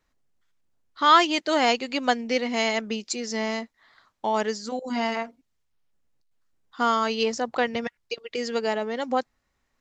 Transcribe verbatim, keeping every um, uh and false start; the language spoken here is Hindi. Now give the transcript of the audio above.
हाँ ये तो है, क्योंकि मंदिर है, बीचेस हैं और जू है। हाँ ये सब करने में, एक्टिविटीज वगैरह में ना बहुत